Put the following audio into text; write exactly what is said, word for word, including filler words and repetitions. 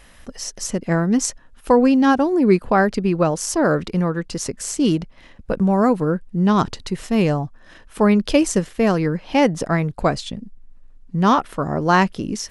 said Aramis, for we not only require to be well served in order to succeed, but moreover not to fail, for in case of failure heads are in question, not for our lackeys,